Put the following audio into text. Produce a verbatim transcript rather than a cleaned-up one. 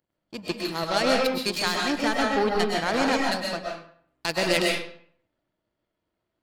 ये दिखावा या झूठी शान में ज्यादा बोझ न चढ़ावे ना अपने ऊपर। अगर लड़के